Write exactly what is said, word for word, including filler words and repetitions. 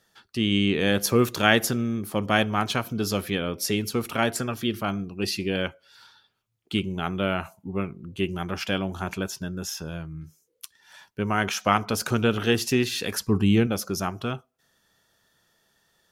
die äh, zwölf dreizehn von beiden Mannschaften, das ist auf jeden Fall zehn zwölf dreizehn auf jeden Fall eine richtige Gegeneinander, über, Gegeneinanderstellung hat letzten Endes. Ähm, bin mal gespannt, das könnte richtig explodieren, das Gesamte.